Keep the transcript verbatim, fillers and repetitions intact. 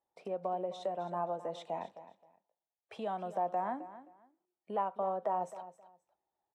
توی بالشته را نوازش کرد. پیانو زدن، لقا دست